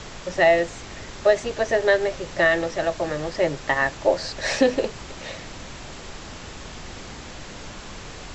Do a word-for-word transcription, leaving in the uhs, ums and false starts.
O sea, es, pues sí, pues es más mexicano, o sea, lo comemos en tacos.